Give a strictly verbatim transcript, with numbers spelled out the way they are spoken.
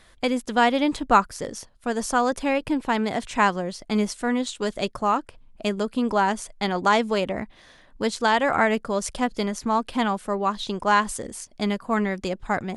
It is divided into boxes for the solitary confinement of travelers and is furnished with a clock, a looking-glass, and a live waiter, which latter article is kept in a small kennel for washing glasses in a corner of the apartment.